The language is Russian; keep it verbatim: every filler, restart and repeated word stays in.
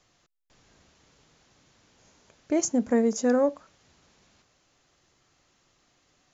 песня про ветерок